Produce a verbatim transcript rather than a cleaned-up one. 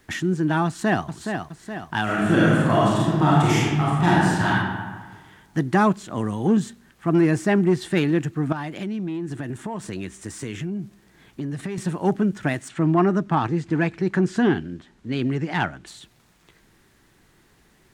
and ourselves. I refer, of course, to the partition of Palestine. The doubts arose from the Assembly's failure to provide any means of enforcing its decision in the face of open threats from one of the parties directly concerned, namely the Arabs.